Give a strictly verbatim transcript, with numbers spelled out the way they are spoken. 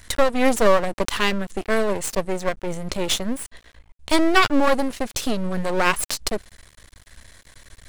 twelve years old at the time of the earliest of these representations, and not more than fifteen when the last took